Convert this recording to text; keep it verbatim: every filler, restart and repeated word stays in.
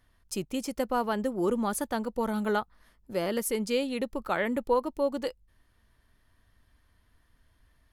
சித்தி சித்தப்பா வந்து ஒரு மாசம் தங்க போறாங்களாம், வேல செஞ்சே இடுப்பு கழண்டு போக போகுது.